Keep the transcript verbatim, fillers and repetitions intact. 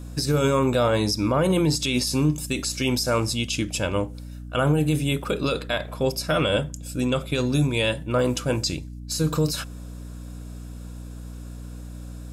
What is going on, guys? My name is Jason for the Extreme Sounds YouTube channel, and I'm going to give you a quick look at Cortana for the Nokia Lumia nine twenty. So Cortana